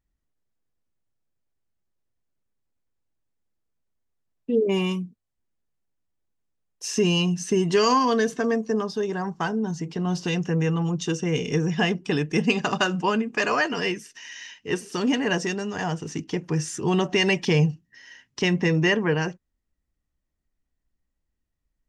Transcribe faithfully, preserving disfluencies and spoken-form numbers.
Sí, sí, sí, yo honestamente no soy gran fan, así que no estoy entendiendo mucho ese, ese hype que le tienen a Bad Bunny, pero bueno, es, es- son generaciones nuevas, así que pues uno tiene que, que entender, ¿verdad?